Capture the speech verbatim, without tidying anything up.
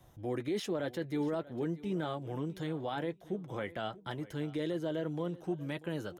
बोडगेश्वराच्या देवळाक वण्टी ना म्हणून थंय वारें खूब घोळटा आनी थंय गेले जाल्यार मन खूब मेकळें जाता.